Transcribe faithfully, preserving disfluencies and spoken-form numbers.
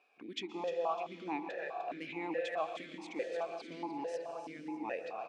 which are going along in the black, and the hair which fell through the strips on his baldness, nearly white.